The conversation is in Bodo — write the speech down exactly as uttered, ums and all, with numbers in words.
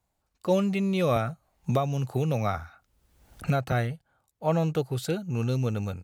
कौंडिन्यया बामुनखौ नङा, नाथाय अनन्तखौसो नुनो मोनोमोन।